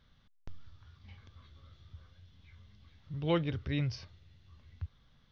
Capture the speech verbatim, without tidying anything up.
блогер принц